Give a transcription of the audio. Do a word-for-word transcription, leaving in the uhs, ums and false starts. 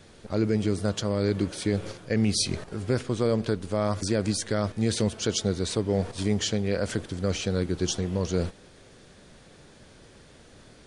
ale będzie oznaczała redukcję emisji. Wbrew pozorom te dwa zjawiska nie są sprzeczne ze sobą. Zwiększenie efektywności energetycznej może